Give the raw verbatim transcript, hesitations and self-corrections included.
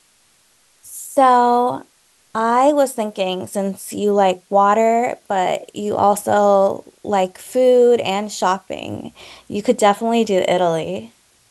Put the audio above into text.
So I was thinking since you like water, but you also like food and shopping, you could definitely do Italy.